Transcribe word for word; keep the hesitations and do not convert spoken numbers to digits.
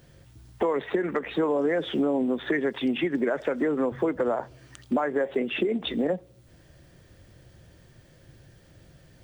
torcendo para que São Lourenço não, não seja atingido, graças a Deus não foi pela mais essa enchente, né?